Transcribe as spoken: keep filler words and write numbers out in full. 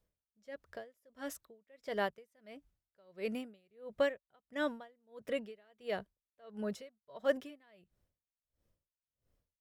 जब कल सुबह स्कूटर चलाते समय कौवे ने मेरे ऊपर अपना मल मूत्र गिरा दिया तब मुझे बहुत घिन आई।